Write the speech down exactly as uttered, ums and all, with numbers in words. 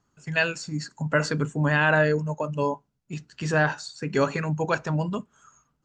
Al final, si comprarse perfumes árabes, uno cuando quizás se quedó ajeno un poco a este mundo,